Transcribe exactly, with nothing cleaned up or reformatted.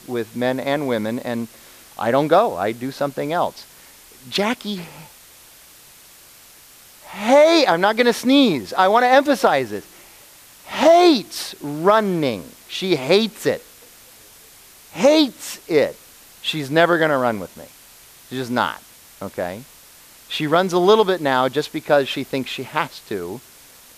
with men and women, and I don't go. I do something else. Jackie, hey, I'm not going to sneeze. I want to emphasize this. Hates running. She hates it. Hates it. She's never going to run with me. She's just not, okay? She runs a little bit now just because she thinks she has to,